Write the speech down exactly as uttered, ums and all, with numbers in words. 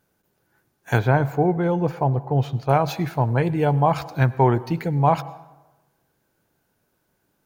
Er zijn voorbeelden van de concentratie van mediamacht en politieke macht.